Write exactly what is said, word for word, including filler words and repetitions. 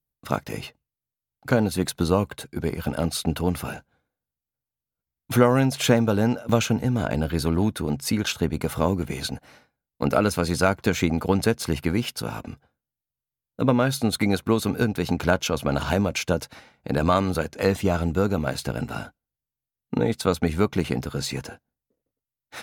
fragte ich, keineswegs besorgt über ihren ernsten Tonfall. Florence Chamberlain war schon immer eine resolute und zielstrebige Frau gewesen, und alles, was sie sagte, schien grundsätzlich Gewicht zu haben. Aber meistens ging es bloß um irgendwelchen Klatsch aus meiner Heimatstadt, in der Mom seit elf Jahren Bürgermeisterin war. Nichts, was mich wirklich interessierte.